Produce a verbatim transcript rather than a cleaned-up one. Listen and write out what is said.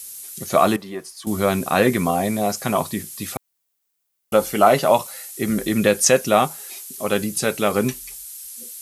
für alle, die jetzt zuhören, allgemein, ja, es kann auch die, die oder vielleicht auch eben, eben der Zettler oder die Zettlerin,